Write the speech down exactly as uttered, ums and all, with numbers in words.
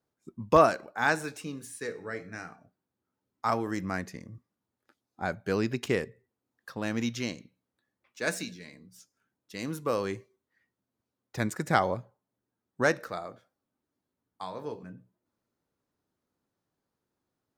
But as the teams sit right now, I will read my team. I have Billy the Kid, Calamity Jane, Jesse James, James Bowie, Tensuke Tawa, Red Cloud, Olive Oatman,